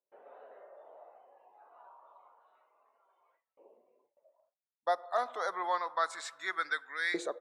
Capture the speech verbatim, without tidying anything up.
But unto every one of us is given the grace